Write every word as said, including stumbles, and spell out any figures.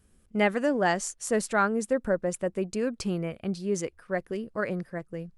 Nevertheless, so strong is their purpose that they do obtain it and use it correctly or incorrectly.